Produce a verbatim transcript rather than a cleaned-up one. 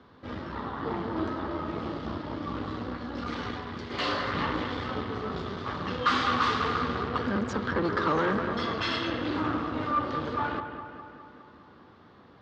That's a pretty color.